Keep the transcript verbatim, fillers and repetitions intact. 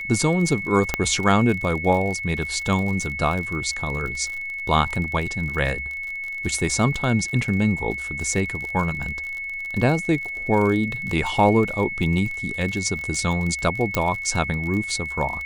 The zones of earth were surrounded by walls made of stones of diverse colors, black and white and red, which they sometimes intermingled for the sake of ornament, and as they quarried, they hollowed out beneath the edges of the zones double docks having roofs of rock,